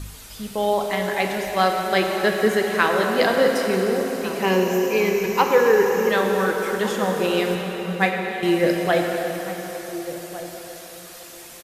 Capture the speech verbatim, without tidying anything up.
people, and I just love, like, the physicality of it too, because in other, you know, more traditional games, you might be like